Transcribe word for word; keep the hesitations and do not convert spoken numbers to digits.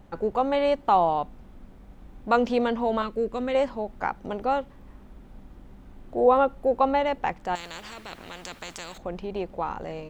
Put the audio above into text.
กูก็ไม่ได้ตอบบางทีมันโทรมากูก็ไม่ได้โทรกลับมันก็กูว่ากูก็ไม่ได้แปลกใจนะถ้าแบบมันจะไปเจอคนที่ดีกว่าเลย